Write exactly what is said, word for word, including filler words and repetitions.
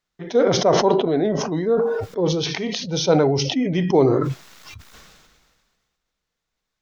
Aquesta secta està fortament influïda pels escrits de Sant Agustí d'Hipona.